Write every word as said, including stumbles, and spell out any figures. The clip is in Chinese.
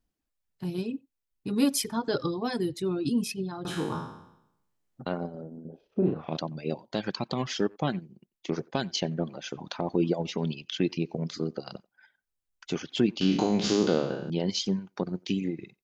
哎，有没有其他的额外的就是硬性要求啊？嗯，税的话倒没有，但是他当时办就是办签证的时候，他会要求你最低工资的就是最低工资的年薪不能低于